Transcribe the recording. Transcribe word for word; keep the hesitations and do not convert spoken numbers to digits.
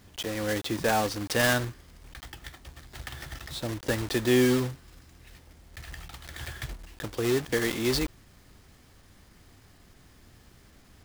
January two thousand ten. Something to do. Completed. Very easy.